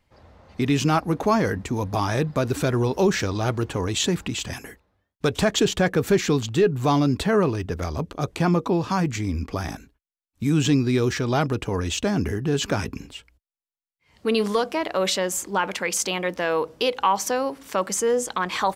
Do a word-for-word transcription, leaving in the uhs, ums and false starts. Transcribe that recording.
It is not required to abide by the federal OSHA laboratory safety standard, but Texas Tech officials did voluntarily develop a chemical hygiene plan, using the OSHA laboratory standard as guidance. When you look at OSHA's laboratory standard, though, it also focuses on health